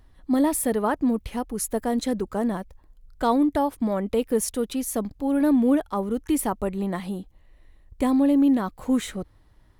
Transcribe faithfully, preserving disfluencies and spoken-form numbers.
मला सर्वात मोठ्या पुस्तकांच्या दुकानात काउंट ऑफ मॉन्टे क्रिस्टोची संपूर्ण मूळ आवृत्ती सापडली नाही, त्यामुळे मी नाखूष होतो.